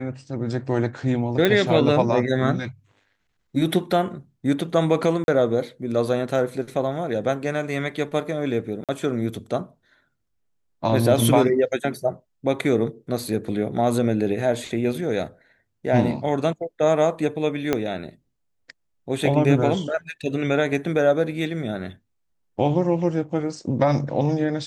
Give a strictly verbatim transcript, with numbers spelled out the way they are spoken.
tutabilecek böyle kıymalı Şöyle kaşarlı yapalım falan. Egemen. Böyle YouTube'dan YouTube'dan bakalım beraber. Bir lazanya tarifleri falan var ya. Ben genelde yemek yaparken öyle yapıyorum. Açıyorum YouTube'dan. Mesela anladım su böreği ben. yapacaksam bakıyorum nasıl yapılıyor. Malzemeleri, her şey yazıyor ya. Yani Hmm, oradan çok daha rahat yapılabiliyor yani. O şekilde yapalım. Ben olabilir. de tadını merak ettim. Beraber yiyelim yani. Olur olur yaparız. Ben onun yerine